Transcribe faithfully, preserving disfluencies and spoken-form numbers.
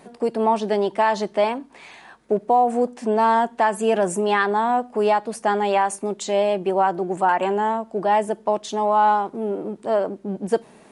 които може да ни кажете по повод на тази размяна, която стана ясно, че е била договаряна, кога е започнала...